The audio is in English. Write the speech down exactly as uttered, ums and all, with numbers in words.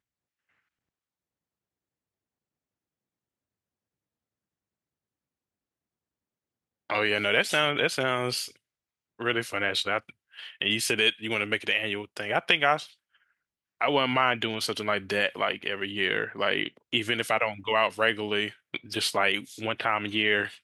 Oh yeah, no, that sounds that sounds really fun actually. I, and you said that you want to make it an annual thing. I think I s- I wouldn't mind doing something like that like every year. Like even if I don't go out regularly, just like one time a year.